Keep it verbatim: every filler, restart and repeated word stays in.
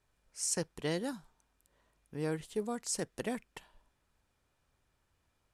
Separere. Mjølken vart separert.